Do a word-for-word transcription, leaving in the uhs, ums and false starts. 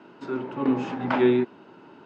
Sertonos Libya'yı